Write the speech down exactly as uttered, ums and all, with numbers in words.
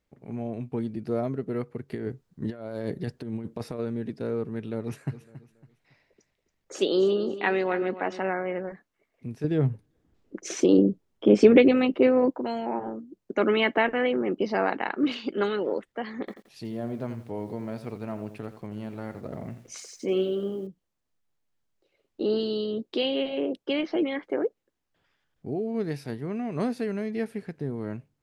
como un poquitito de hambre, pero es porque ya, eh, ya estoy muy pasado de mi horita de dormir, la verdad. Sí, a mí igual me pasa, la verdad. ¿En serio? Sí, que siempre que me quedo como dormía tarde y me empieza a dar hambre, no me gusta. Sí, a mí tampoco, me desordena mucho las comidas, la verdad, weón. Sí. ¿Y qué, qué desayunaste hoy? Uh, desayuno. No desayuno hoy día, fíjate, weón.